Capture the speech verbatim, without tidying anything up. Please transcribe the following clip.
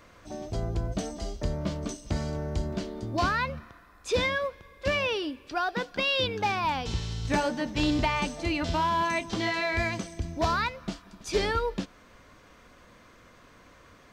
One, two, three. Throw the beanbag. Throw the beanbag to your partner. One, two,